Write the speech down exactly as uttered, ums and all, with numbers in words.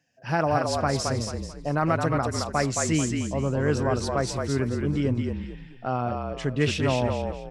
had a lot of spice in it. And I'm not talking about spicy, although there is a lot of spicy food in the Indian uh, traditional